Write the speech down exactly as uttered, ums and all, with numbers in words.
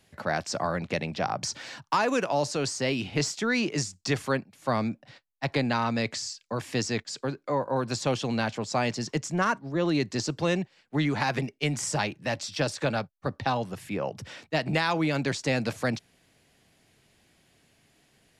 Democrats aren't getting jobs. I would also say history is different from economics or physics or, or or the social and natural sciences. It's not really a discipline where you have an insight that's just going to propel the field. That now we understand the French